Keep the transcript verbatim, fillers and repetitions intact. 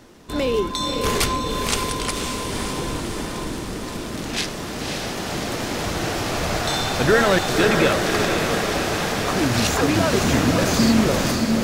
Me. Adrenaline, good to go.